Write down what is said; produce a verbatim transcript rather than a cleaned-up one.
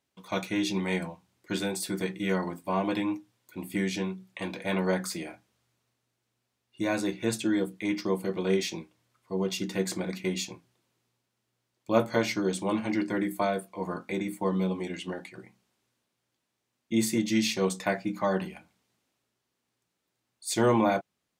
Caucasian male presents to the E R with vomiting, confusion, and anorexia. He has a history of atrial fibrillation for which he takes medication. Blood pressure is one hundred thirty-five over eighty-four millimeters mercury. E C G shows tachycardia. Serum lab